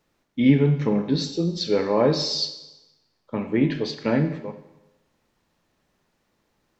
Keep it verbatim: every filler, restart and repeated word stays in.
even from a distance where rise conveyed her strength.